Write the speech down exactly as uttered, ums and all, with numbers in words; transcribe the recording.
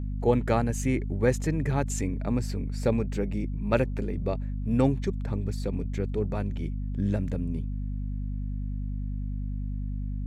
ꯀꯣꯟꯀꯥꯟ ꯑꯁꯤ ꯋꯦꯁꯇꯔꯟ ꯘꯥꯠꯁꯤꯡ ꯑꯃꯁꯨꯡ ꯁꯃꯨꯗ꯭ꯔꯒꯤ ꯃꯔꯛꯇ ꯂꯩꯕ ꯅꯣꯡꯆꯨꯞ ꯊꯪꯕ ꯁꯃꯨꯗ꯭ꯔ ꯇꯣꯔꯕꯥꯟꯒꯤ ꯂꯝꯗꯝꯅꯤ꯫